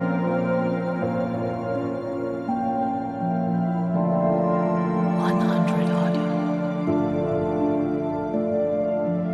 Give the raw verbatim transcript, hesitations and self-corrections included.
one hundred audio.